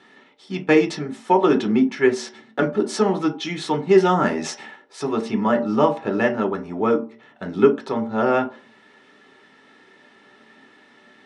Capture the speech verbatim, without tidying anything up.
He bade him follow Demetrius and put some of the juice on his eyes, so that he might love Helena when he woke and looked on her.